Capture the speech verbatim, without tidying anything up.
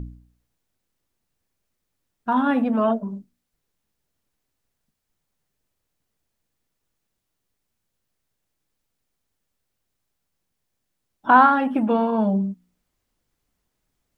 Ai, que bom. Ai, que bom.